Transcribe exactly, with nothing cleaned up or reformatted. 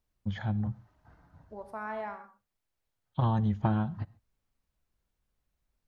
你穿吗？我发呀。啊，你发。